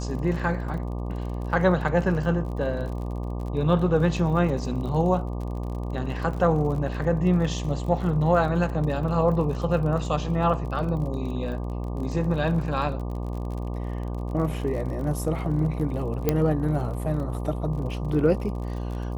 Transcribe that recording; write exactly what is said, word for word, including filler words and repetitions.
بس دي الحاجة حاجة, حاجة من الحاجات اللي خلت ليوناردو دافنشي مميز، ان هو يعني حتى وان الحاجات دي مش مسموح له ان هو يعملها كان بيعملها برضه بيخاطر بنفسه عشان يعرف يتعلم وي... ويزيد من العلم في العالم. معرفش يعني انا الصراحه ممكن لو رجعنا بقى ان انا فعلا اختار حد مشهور دلوقتي